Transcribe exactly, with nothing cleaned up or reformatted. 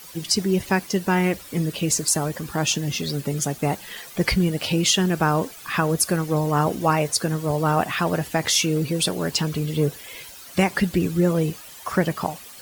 to be affected by it in the case of salary compression issues and things like that. The communication about how it's going to roll out, why it's going to roll out, how it affects you, here's what we're attempting to do. That could be really critical.